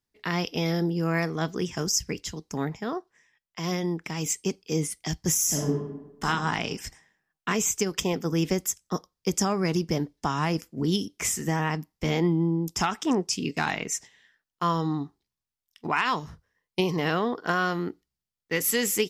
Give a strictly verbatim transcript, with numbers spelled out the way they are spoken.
I am your lovely host, Rachel Thornhill. And guys, it is episode five. I still can't believe it's it's already been five weeks that I've been talking to you guys. Um, wow, you know, um, this is a